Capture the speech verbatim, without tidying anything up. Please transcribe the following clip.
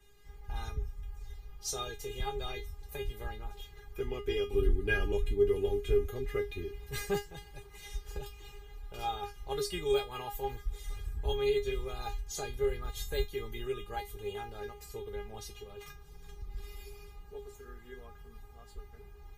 Um, so to Hyundai, thank you very much. They might be able to now lock you into a long-term contract here. uh, I'll just giggle that one off. I'm, I'm here to uh, say very much thank you and be really grateful to Hyundai, not to talk about my situation. What was the review like from last week, Ben?